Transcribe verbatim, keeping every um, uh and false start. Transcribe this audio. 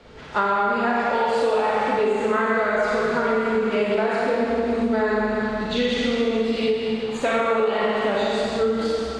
Uh, we have also activists and migrants who are coming from the gay lesbian movement, the Jewish community, several anti-fascist groups.